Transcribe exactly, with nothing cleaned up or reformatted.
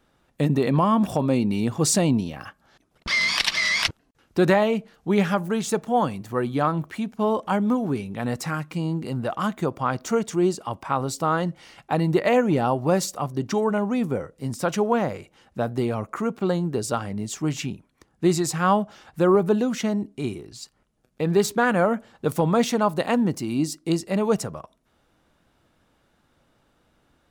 in the Imam Khomeini Hosseiniya. Today, we have reached a point where young people are moving and attacking in the occupied territories of Palestine and in the area west of the Jordan River in such a way that they are crippling the Zionist regime. This is how the revolution is. In this manner, the formation of the enmities is inevitable.